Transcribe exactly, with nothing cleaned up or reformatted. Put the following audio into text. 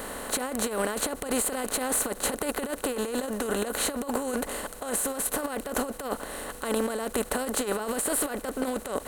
च्या जेवणाच्या परिसराच्या स्वच्छतेकडे केलेलं दुर्लक्ष बघून अस्वस्थ वाटत होतं आणि मला तिथं जेवावंसंच वाटत नव्हतं.